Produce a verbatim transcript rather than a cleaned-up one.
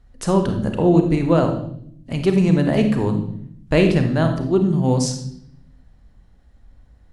told him that all would be well, and giving him an acorn, bade him mount the wooden horse